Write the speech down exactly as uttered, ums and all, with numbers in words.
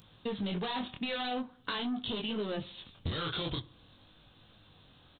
Midwest Bureau, I'm Katie Lewis. Maricopa